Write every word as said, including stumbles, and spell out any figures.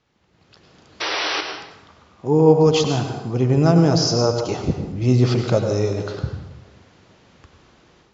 Облачно, временами осадки в виде фрикаделек.